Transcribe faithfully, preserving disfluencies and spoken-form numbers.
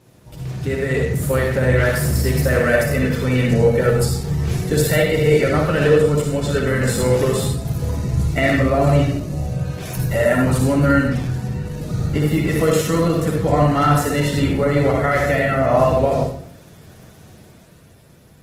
Give it five day rest, six day rest in between workouts. Just take a hit. You're not going to lose much muscle if you're in a surplus. And Maloney um, was wondering if you if I struggled to put on mass initially, were you a hard gainer at all? What